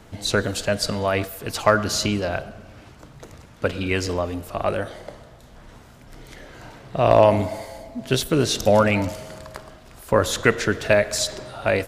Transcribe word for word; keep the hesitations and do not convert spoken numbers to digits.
circumstance in life, it's hard to see that, but he is a loving Father. Um, just for this morning, for a scripture text, I